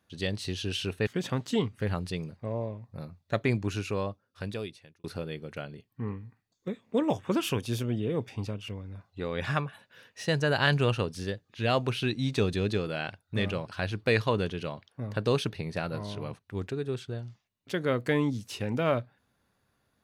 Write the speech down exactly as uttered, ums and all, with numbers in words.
时间其实是非非常近非常近的哦。嗯，它并不是说很久以前注册的一个专利。嗯，哎，我老婆的手机是不是也有屏下指纹的？有呀嘛，现在的安卓手机只要不是一九九九的那种、嗯、还是背后的这种、嗯、它都是屏下的指纹、哦、我这个就是呀。这个跟以前的